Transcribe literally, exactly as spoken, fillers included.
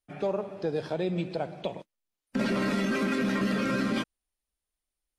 Te dejaré mi tractor.